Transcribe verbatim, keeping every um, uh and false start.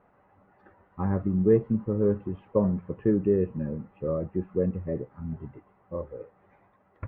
I have been waiting for her to respond for two days now, so I just went ahead and did it for her.